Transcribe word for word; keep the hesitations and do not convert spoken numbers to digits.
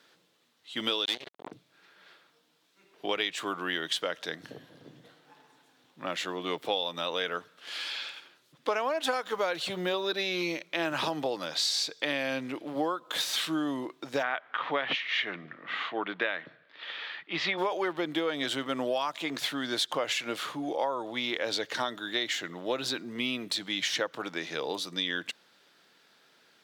Humility. What H word were you expecting? I'm not sure. We'll do a poll on that later. But I want to talk about humility and humbleness and work through that question for today. You see, what we've been doing is we've been walking through this question of who are we as a congregation? What does it mean to be Shepherd of the Hills in the year